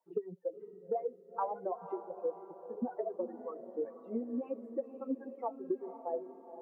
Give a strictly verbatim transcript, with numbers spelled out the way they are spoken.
choose them. They are not duplicates because not everybody wants to do it. Do you need systems and strategies in place?